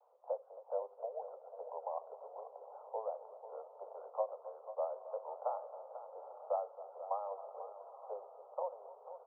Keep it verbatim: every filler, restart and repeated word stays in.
Texas sells more to the single market than we do, or actually to a bigger economy by several times. It's thousands of miles away, so it's not easy.